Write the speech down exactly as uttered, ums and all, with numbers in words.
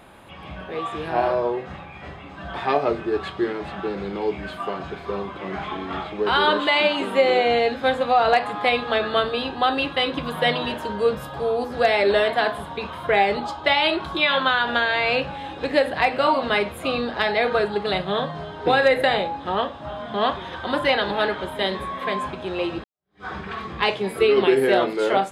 Crazy, huh? How how has the experience been in all these francophone countries? Where Amazing! First of all, I'd like to thank my mommy. Mommy, thank you for sending me to good schools where I learned how to speak French. Thank you, mama. Because I go with my team and everybody's looking like, huh? What are they saying? Huh? Huh? I'm not saying I'm one hundred percent French speaking lady. I can save myself, trust